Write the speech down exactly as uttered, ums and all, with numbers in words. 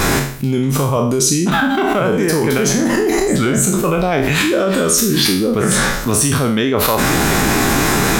Nympho-Fantasie. Ja, genau. Das wissen Sie oder nein? Ja, das ist es. Was, was ich halt mega faszinierend